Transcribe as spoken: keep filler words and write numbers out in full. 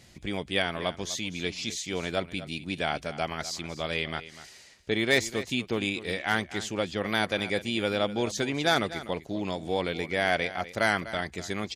In primo piano la possibile scissione dal P D guidata da Massimo D'Alema. Per il resto titoli eh, anche sulla giornata negativa della Borsa di Milano, che qualcuno vuole legare a Trump, anche se non